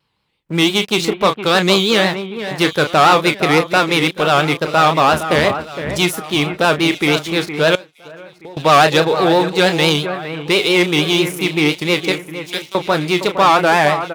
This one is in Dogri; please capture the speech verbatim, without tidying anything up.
मिगी किश पक्का नहीं है जे कताब विक्रेता मेरी पुरानी किताब वास्ते जिस कीमता भी पेशकश कर वाजब होग जां नहीं ते ए मिगी इसी बेचने च पंजी च पा दा है।